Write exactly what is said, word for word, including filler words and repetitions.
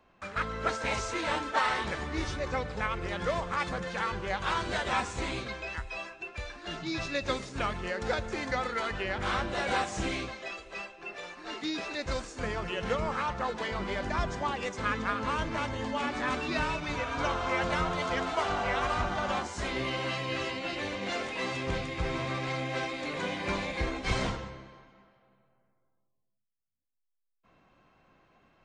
Was ist wie ein Bein? Each little clown here, no heart of jam here under the sea. Each little slug here, cutting a rug here under the sea. Each little snail here, know how to whale here. That's why it's hotter under the water. Yeah, we in luck here, down in the muck here under the sea.